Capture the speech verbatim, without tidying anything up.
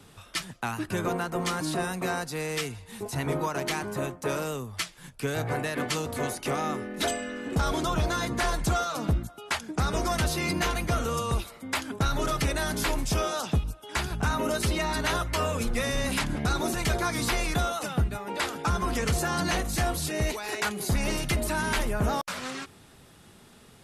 아 그건 나도 마찬가지. Tell me what I got to do. 급한 대로 블루투스 켜. 아무 노래나 일단 틀어. 아무거나 신나는 걸로. 아무렇게나 춤춰. 아무렇지 않아 보이게. 아무 생각하기 싫어. 아무개로 살래 잠시. I'm sick and tired of